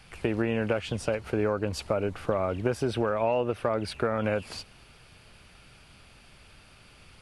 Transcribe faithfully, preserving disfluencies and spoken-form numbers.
the reintroduction site for the organ-spotted frog. This is where all the frogs grown at